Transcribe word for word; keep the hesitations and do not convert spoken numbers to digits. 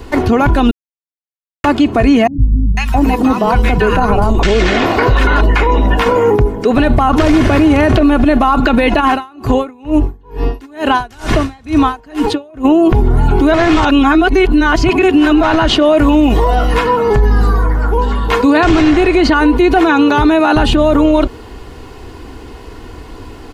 थोड़ा कम की परी है और मैं अपने बाप का बेटा हरामखोर हूँ। तू अपने पापा की परी है तो मैं अपने बाप का बेटा हरामखोर हूँ। तू है राधा तो मैं भी माखन चोर हूँ। तू है मोहम्मद नासिक रिदम वाला शोर हूँ। तू है मंदिर की शांति तो मैं हंगामे वाला शोर हूँ। और